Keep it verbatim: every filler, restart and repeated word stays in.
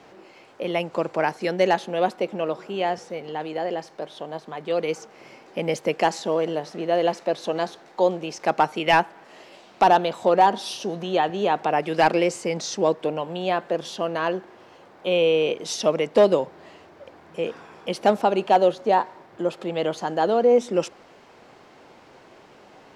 en la incorporación de las nuevas tecnologías en la vida de las personas mayores, en este caso en la vida de las personas con discapacidad, para mejorar su día a día, para ayudarles en su autonomía personal, eh, sobre todo. Eh, están fabricados ya los primeros andadores, los